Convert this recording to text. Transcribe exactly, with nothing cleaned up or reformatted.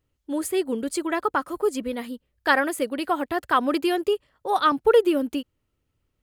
ମୁଁ ସେଇ ଗୁଣ୍ଡୁଚିଗୁଡ଼ାକ ପାଖକୁ ଯିବି ନାହିଁ, କାରଣ ସେଗୁଡ଼ିକ ହଠାତ୍ କାମୁଡ଼ିଦିଅନ୍ତି ଓ ଆମ୍ପୁଡ଼ିଦିଅନ୍ତି ।